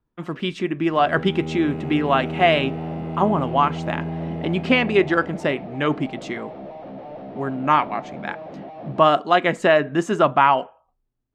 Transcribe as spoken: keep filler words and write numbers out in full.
for Pichu to be like, or Pikachu to be like, hey, I want to watch that. And you can't be a jerk and say, no, Pikachu, we're not watching that. But like I said, this is about